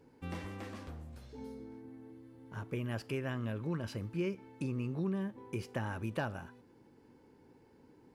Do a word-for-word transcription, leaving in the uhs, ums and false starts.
Apenas quedan algunas en pie y ninguna está habitada.